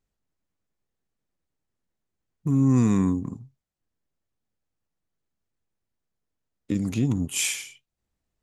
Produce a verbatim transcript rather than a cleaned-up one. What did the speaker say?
Hmm, ilginç.